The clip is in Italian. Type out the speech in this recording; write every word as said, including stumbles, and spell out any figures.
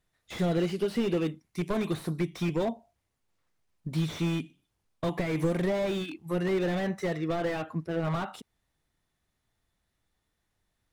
ci sono delle situazioni dove ti poni questo obiettivo, dici ok, vorrei, vorrei veramente arrivare a comprare una macchina,